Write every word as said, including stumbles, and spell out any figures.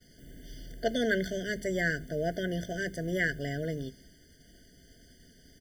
ก็ตอนนั้นเขาอาจจะอยากแต่ว่าตอนนี้เขาอาจจะไม่อยากแล้วอะไรอย่างงี้